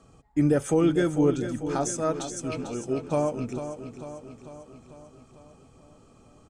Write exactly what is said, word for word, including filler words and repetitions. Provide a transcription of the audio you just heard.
In der Folge wurde die Passat zwischen Europa und